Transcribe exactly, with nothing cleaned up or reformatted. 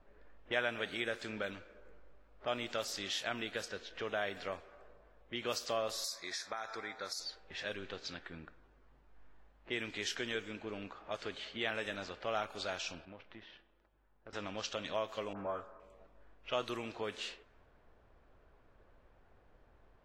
Jelen vagy életünkben, tanítasz és emlékeztetsz csodáidra, vigasztalsz és bátorítasz és erőt adsz nekünk. Kérünk és könyörgünk, Urunk, add, hogy ilyen legyen ez a találkozásunk most is, ezen a mostani alkalommal, és add, Urunk, hogy